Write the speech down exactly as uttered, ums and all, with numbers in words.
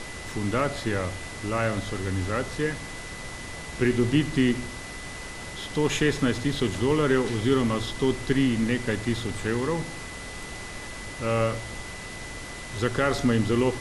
fundacija Lions organizacije pridobiti sto šestnajst tisoč dolarjev oziroma sto tri nekaj tisoč evrov, za kar smo jim zelo